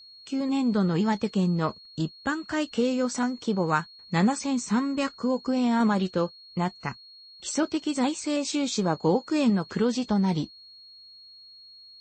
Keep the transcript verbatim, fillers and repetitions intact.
きゅうねんどの岩手県の一般会計予算規模はななせんさんびゃくおくえん余りとなった。基礎的財政収支はごおくえんの黒字となり、